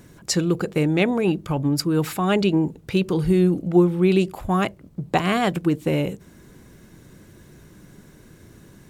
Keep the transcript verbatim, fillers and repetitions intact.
to look at their memory problems, we were finding people who were really quite bad with their